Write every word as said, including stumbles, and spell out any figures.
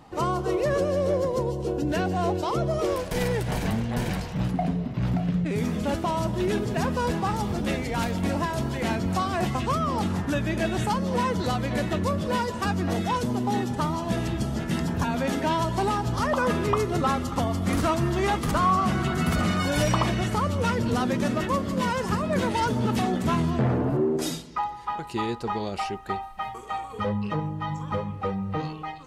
Bother you, never bother me. If I bother you, never bother me. I feel happy and fine, ha ha. Living in the sunlight, loving in the moonlight, having a wonderful time. Having got a lot, I don't need a lot. Coffee's only a dime. Living in the sunlight, loving in the moonlight, having a wonderful time. Окей, это была ошибкой.